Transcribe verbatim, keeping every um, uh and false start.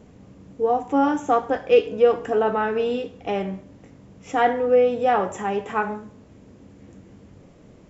waffle Salted Egg Yolk Calamari and Shan Rui Yao Cai Tang